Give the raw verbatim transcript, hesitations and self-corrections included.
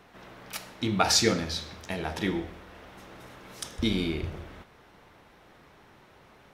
invasiones en la tribu. Y